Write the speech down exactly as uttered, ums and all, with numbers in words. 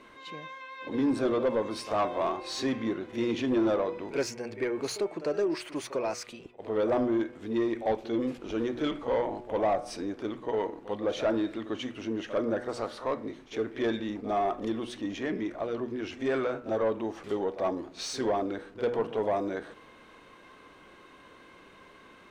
Międzynarodowa wystawa Sybir, więzienie narodu. Prezydent Białegostoku Tadeusz Truskolaski. Opowiadamy w niej o tym, że nie tylko Polacy, nie tylko Podlasianie, nie tylko ci, którzy mieszkali na Kresach Wschodnich, cierpieli na nieludzkiej ziemi, ale również wiele narodów było tam zsyłanych, deportowanych.